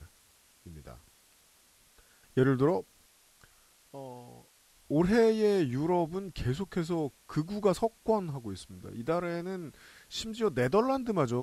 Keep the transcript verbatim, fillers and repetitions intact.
입니다. 예를 들어 어, 올해의 유럽은 계속해서 극우가 석권하고 있습니다. 이달에는 심지어 네덜란드마저